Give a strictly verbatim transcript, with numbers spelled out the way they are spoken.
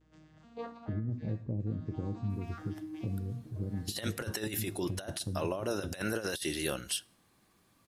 Sempre té dificultats a l'hora de prendre decisions.